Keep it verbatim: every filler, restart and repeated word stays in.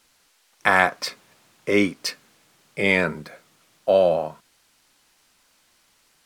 at, ate, and, awe.